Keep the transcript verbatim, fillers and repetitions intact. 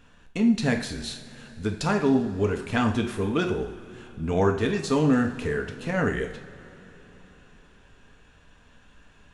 In Texas, the title would have counted for little, nor did its owner care to carry it.